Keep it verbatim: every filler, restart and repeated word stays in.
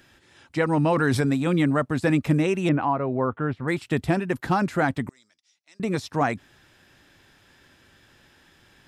General Motors and the union representing Canadian auto workers reached a tentative contract agreement, ending a strike.